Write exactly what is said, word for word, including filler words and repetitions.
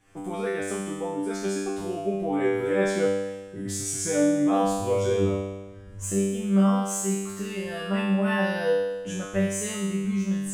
On pose la question tout le monde, est-ce que c'est pas trop beau pour être vrai? Est-ce que c'est un immense projet là? C'est immense, écoutez, euh, même moi, euh, je me pinçais au début, je me disais